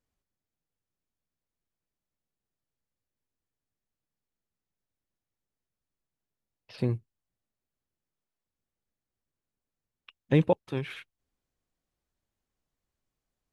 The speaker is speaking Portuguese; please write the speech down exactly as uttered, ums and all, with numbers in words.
Sim. É importante.